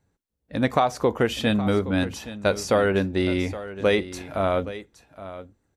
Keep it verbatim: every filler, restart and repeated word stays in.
In the classical Christian the classical movement Christian that started in the late, uh, late uh,